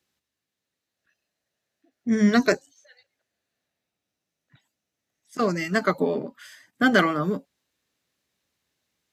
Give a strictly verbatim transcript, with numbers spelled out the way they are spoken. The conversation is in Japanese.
うん、なんか、そうね、なんかこう、なんだろうな、も